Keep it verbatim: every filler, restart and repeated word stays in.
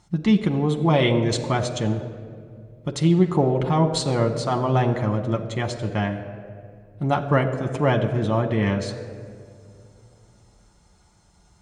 The deacon was weighing this question, but he recalled how absurd Samolenko had looked yesterday, and that broke the thread of his ideas.